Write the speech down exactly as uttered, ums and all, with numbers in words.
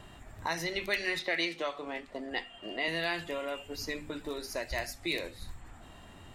As independent studies document, the Netherlands developed simple tools such as spears.